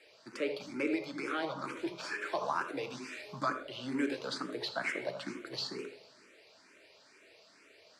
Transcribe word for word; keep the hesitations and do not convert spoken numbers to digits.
take maybe be behind a little, a lot maybe, but you knew that there's something special that you were going to see.